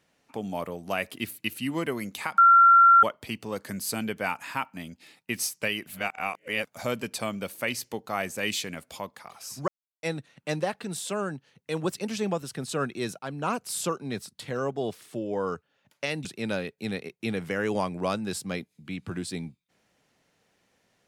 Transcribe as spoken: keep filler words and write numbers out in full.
model. Like if, if you were to encapsulate what people are concerned about happening, it's they uh, heard the term the Facebookization of podcasts. Right. And and that concern, and what's interesting about this concern is I'm not certain it's terrible for and in a in a in a very long run this might be producing